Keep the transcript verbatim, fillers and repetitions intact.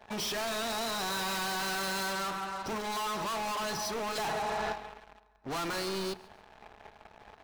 شاقوا الله ورسوله ومن